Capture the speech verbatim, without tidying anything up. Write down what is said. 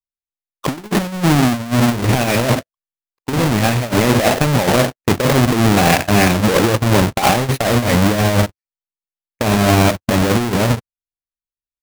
Cuối mười hai á, cuối tháng mười hai hay là cả tháng một á, thì có thông tin là à, Bộ Giao thông Vận tải sẽ bàn giao cho Ban Quản lý đó